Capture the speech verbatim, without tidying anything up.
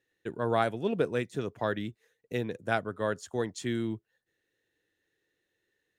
arrive a little bit late to the party in that regard, scoring two